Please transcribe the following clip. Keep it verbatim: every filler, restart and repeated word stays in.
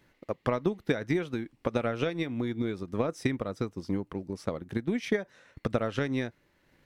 Продукты, одежда, подорожание майонеза. двадцать семь процентов за него проголосовали. Грядущее подорожание